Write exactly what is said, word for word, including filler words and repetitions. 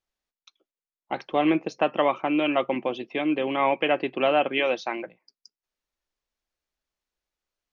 Actualmente está trabajando en la composición de una ópera titulada Río de Sangre.